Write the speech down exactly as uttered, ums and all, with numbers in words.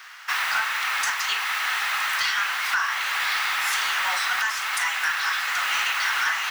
ก็จากที่ทางฝ่ายซีอีโอเขาตัดสินใจมาค่ะตรงนี้เอ็มทำอะไร